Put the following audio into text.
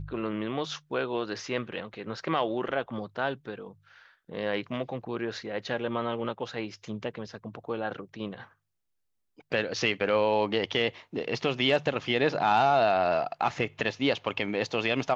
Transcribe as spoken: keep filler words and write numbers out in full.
con los mismos juegos de siempre, aunque no es que me aburra como tal, pero eh, ahí como con curiosidad echarle mano a alguna cosa distinta que me saque un poco de la rutina. Pero sí, pero que, que estos días te refieres a hace tres días, porque estos días me estaba